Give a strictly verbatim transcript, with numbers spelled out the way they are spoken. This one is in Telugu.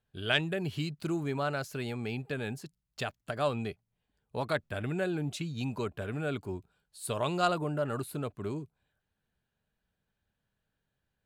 లండన్ హీత్రూ విమానాశ్రయం మెయింటెనెన్స్ చెత్తగా ఉంది, ఒక టెర్మినల్ నుంచి ఇంకో టెర్మినల్కు సొరంగాల గుండా నడుస్తున్నప్పుడు.